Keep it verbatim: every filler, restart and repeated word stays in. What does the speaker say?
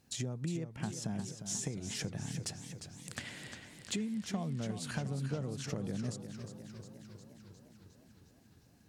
ارزیابی پس از سیل شدند. جیم چالمرز، خزاندار استرالیا،